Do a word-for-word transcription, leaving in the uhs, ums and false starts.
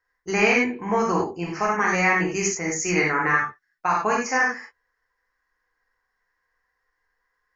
Lehen modu informalean iristen ziren hona, bakoitzak